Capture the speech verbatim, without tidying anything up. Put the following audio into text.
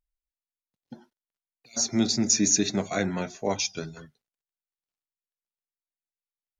Das müssen Sie sich noch einmal vorstellen.